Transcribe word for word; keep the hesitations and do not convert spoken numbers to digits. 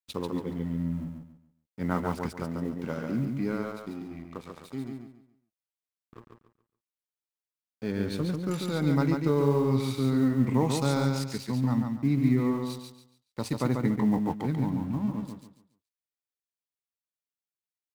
solo viven en aguas que están ultra limpias y cosas así. Eh, son estos animalitos eh, rosas que son anfibios, casi parecen como Pokémon, ¿no?